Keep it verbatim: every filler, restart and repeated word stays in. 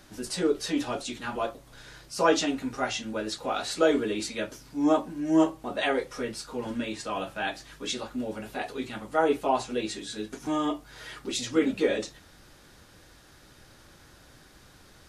There's two, two types. You can have like sidechain compression, where there's quite a slow release, you get like the Eric Prydz Call on Me style effect, which is like more of an effect, or you can have a very fast release, which is, which is really good.